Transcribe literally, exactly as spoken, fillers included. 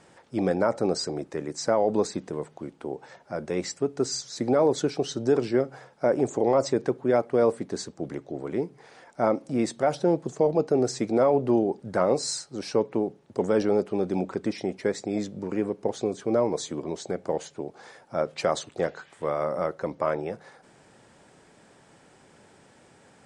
имената на самите лица, областите, в които а, действат. А сигнала всъщност съдържа а, информацията, която елфите са публикували. А, и изпращаме под формата на сигнал до ДАНС, защото провеждането на демократични и честни избори е въпрос на национална сигурност, не просто а, част от някаква а, кампания.